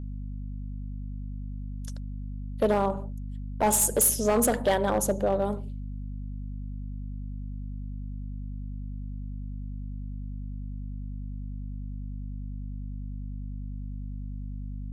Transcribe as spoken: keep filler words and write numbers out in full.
Genau. Was isst du sonst auch gerne außer Burger?